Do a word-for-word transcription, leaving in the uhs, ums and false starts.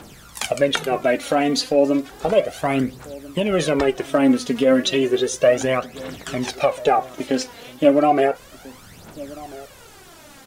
I've mentioned I've made frames for them. I make a frame. The only reason I make the frame is to guarantee that it stays out and it's puffed up, because, you know, when I'm out